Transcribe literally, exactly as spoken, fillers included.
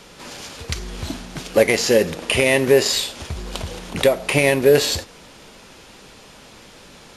like I said, canvas, duck canvas.